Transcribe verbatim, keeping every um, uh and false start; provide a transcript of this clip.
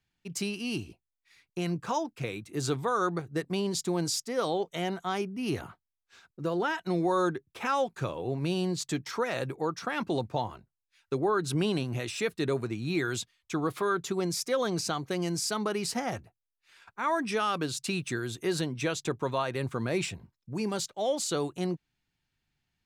T E. Inculcate is a verb that means to instill an idea. The Latin word calco means to tread or trample upon. The word's meaning has shifted over the years to refer to instilling something in somebody's head. Our job as teachers isn't just to provide information. We must also inculcate